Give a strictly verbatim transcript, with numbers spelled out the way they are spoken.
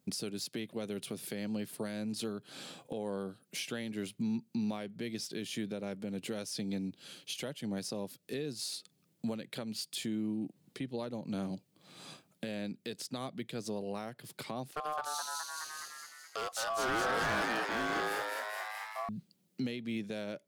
so to speak, whether it's with family, friends, or or strangers. M- my biggest issue that I've been addressing and stretching myself is when it comes to people I don't know. And it's not because of a lack of confidence. Maybe that